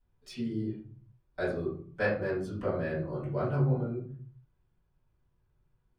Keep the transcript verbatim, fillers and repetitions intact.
die, also Batman, Superman und Wonder Woman,